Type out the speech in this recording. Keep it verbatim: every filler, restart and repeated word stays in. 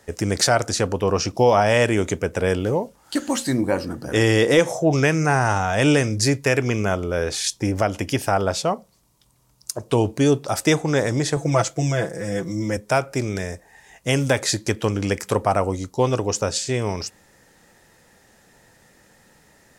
την εξάρτηση από το ρωσικό αέριο και πετρέλαιο. Και πώς την βγάζουν πέρα? Ε, έχουν ένα ελ εν τζι terminal στη Βαλτική θάλασσα, το οποίο αυτοί έχουν, εμείς έχουμε ας πούμε μετά την ένταξη και των ηλεκτροπαραγωγικών εργοστασίων